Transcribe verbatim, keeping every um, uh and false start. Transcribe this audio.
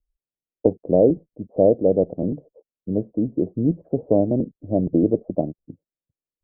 Obgleich die Zeit leider drängt, möchte ich es nicht versäumen, Herrn Weber zu danken.